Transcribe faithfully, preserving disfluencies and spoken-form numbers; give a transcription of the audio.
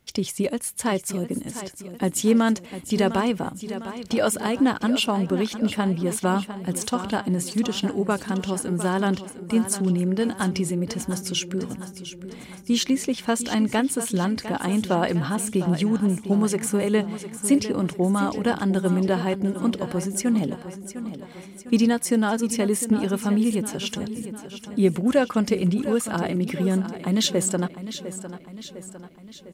sie als Zeitzeugin ist, als jemand, die dabei war, die aus eigener Anschauung berichten kann, wie es war, als Tochter eines jüdischen Oberkantors im Saarland den zunehmenden Antisemitismus zu spüren. Wie schließlich fast ein ganzes Land geeint war im Hass gegen Juden, Homosexuelle, Sinti und Roma oder andere Minderheiten und Oppositionelle. Wie die Nationalsozialisten ihre Familie zerstörten. Ihr Bruder konnte in die U S A emigrieren, eine Schwester nach